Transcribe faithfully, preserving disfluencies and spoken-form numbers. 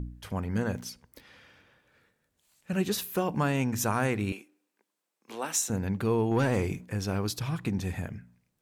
twenty minutes. And I just felt my anxiety lessen and go away as I was talking to him.